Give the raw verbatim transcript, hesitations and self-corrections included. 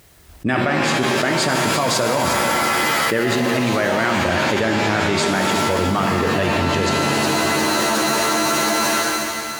Now banks, banks have to pass that on. There isn't any way around that. They don't have this magic pot of money that they can just